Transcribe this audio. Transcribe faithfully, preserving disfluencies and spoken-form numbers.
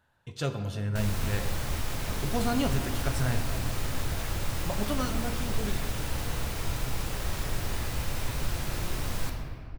言っちゃうかもしれないんで、お子さんには絶対聞かせないですから、まあ、大人が聞いてる